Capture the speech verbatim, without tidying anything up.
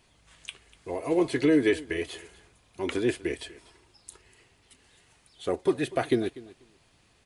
Right, I want to glue this bit onto this bit. So I'll put this back in the